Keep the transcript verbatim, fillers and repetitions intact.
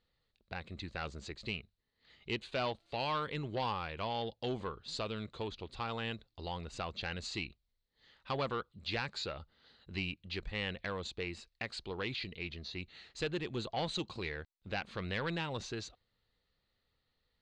back in two thousand sixteen. It fell far and wide all over southern coastal Thailand along the South China Sea. However, JAXA, the Japan Aerospace Exploration Agency, said that it was also clear that from their analysis